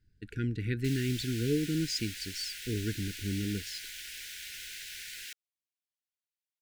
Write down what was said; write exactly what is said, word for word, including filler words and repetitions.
had come to have their names enrolled on the census or written upon the list.